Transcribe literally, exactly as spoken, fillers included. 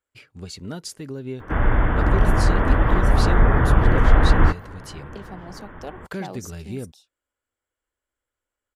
В восемнадцатой главе подводится итог всем обсуждавшимся до этого темам. В каждой главе